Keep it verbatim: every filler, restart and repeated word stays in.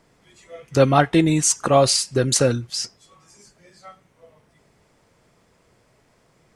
The Martinis cross themselves.